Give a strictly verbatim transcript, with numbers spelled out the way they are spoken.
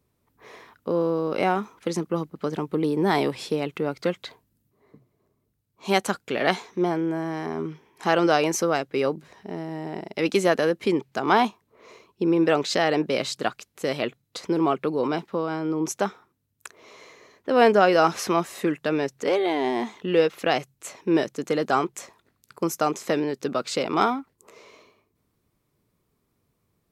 Og ja, for eksempel å hoppe på trampoline er jo helt uaktuelt. Jeg takler det, men uh, her om dagen så var jeg på jobb. Uh, jeg vil ikke si at jeg hadde pynta meg. I min bransje er en beige drakt helt normalt å gå med på en onsdag. Det var en dag da som var fullt av møter, uh, løp fra et møte til et annet. Konstant fem minutter bak skjema.